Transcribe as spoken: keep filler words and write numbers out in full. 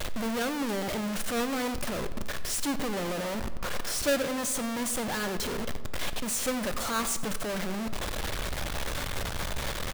The young man in the fur-lined coat, stooping a little, stood in a submissive attitude, his finger clasped before him.